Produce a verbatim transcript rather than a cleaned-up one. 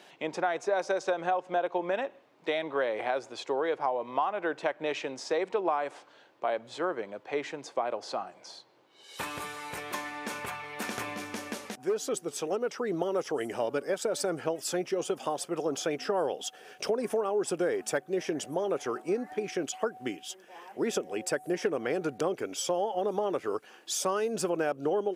In tonight's S S M Health Medical Minute, Dan Gray has the story of how a monitor technician saved a life by observing a patient's vital signs. This is the telemetry monitoring hub at S S M Health Saint Joseph Hospital in Saint Charles. twenty-four hours a day, technicians monitor inpatients' heartbeats. Recently, technician Amanda Duncan saw on a monitor signs of an abnormal